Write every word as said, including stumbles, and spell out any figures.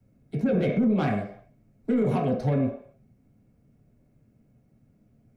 ไอ้เพื่อนเด็กรุ่นใหม่ไม่มีความอดทน